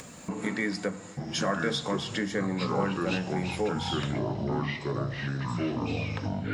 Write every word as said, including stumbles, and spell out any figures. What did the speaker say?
It is the shortest constitution in the world currently in force.